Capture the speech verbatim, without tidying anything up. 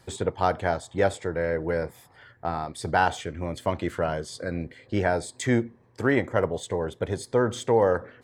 just did a podcast yesterday with um, Sebastian, who owns Funky Fries, and he has two, three incredible stores, but his third store